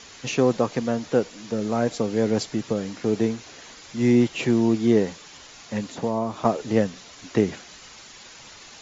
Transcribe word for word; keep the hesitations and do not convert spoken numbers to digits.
The show documented the lives of various people, including Yu Zhuye and Chua Hak Lien, Dave.